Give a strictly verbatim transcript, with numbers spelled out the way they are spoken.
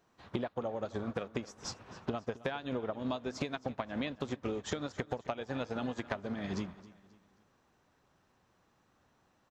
y la colaboración entre artistas. Durante este año logramos más de cien acompañamientos y producciones que fortalecen la escena musical de Medellín.